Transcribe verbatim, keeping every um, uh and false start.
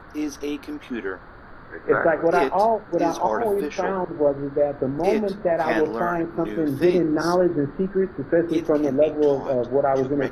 is a computer. Exactly. It's like what it I all what I always found was is that the moment it that I would find something hidden knowledge and secrets, especially it from the level of, of what I was in